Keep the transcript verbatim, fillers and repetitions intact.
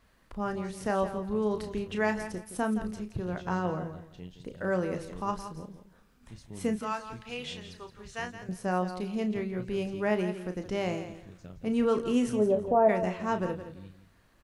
Upon yourself a rule to be dressed at some particular hour, the earliest possible, since occupations will present themselves to hinder your being ready for the day, and you will easily acquire the habit of it.